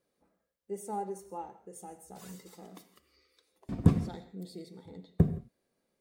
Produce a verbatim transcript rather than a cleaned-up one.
This side is flat, this side's starting to curve. Sorry, I'm just using my hand.